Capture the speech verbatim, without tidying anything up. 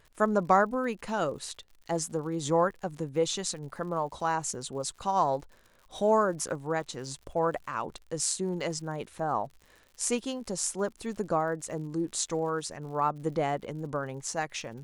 From the Barbary Coast, as the resort of the vicious and criminal classes was called, hordes of wretches poured out as soon as night fell, seeking to slip through the guards and loot stores and rob the dead in the burning section.